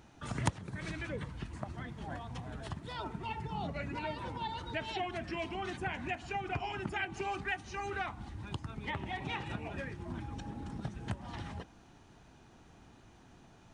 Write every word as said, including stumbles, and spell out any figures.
Come in the middle. Left shoulder, George, all the time. Left shoulder, all the time, George. Left shoulder. Yeah, yeah, yeah.